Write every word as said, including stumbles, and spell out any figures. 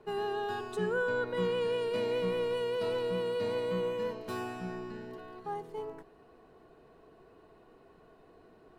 to me.